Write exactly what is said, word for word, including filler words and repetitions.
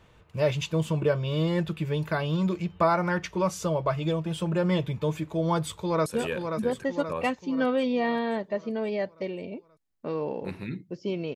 Né? A gente tem um sombreamento que vem caindo e para na articulação. A barriga não tem sombreamento, então ficou uma descoloração. Yo, descoloração, yo descoloração, descoloração, casi no veía, casi no veía tele o, uh-huh. o cine.